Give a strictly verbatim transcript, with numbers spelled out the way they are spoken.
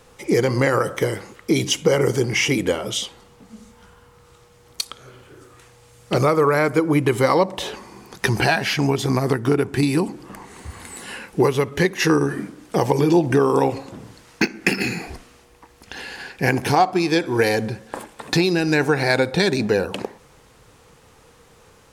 in America eats better than she does. Another ad that we developed, compassion was another good appeal, was a picture of a little girl and copy that read, Tina never had a teddy bear.